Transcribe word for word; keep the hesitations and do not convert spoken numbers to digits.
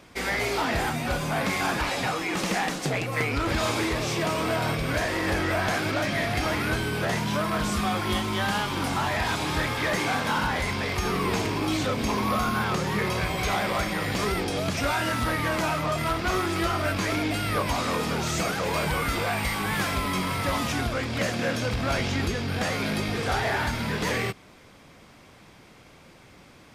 I am the pain, and I know you can't take me. Look over your shoulder, ready to run like a Cleveland bitch from a smoking gun. I am the gate, and I may lose. So move on out, you can die like a fool. Trying to figure out what the mood's gonna be. Come on over, circle, I don't let you be. Don't you forget there's a price you can pay, 'cause I am the gate.